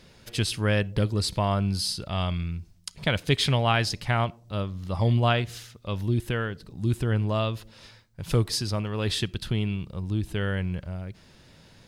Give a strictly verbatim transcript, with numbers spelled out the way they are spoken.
Just read Douglas Spahn's um, kind of fictionalized account of the home life of Luther. It's Luther in Love. It focuses on the relationship between Luther and uh,